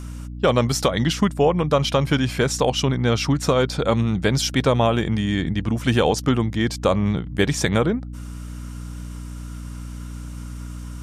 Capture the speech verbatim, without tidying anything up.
Ja, und dann bist du eingeschult worden und dann stand für dich fest, auch schon in der Schulzeit, ähm, wenn es später mal in die, in die berufliche Ausbildung geht, dann werde ich Sängerin?